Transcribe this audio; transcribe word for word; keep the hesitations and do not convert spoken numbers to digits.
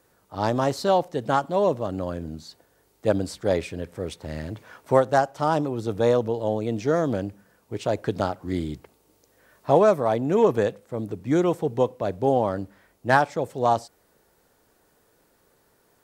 I myself did not know of von Neumann's demonstration at first hand, for at that time it was available only in German, which I could not read. However, I knew of it from the beautiful book by Born, Natural Philosophy.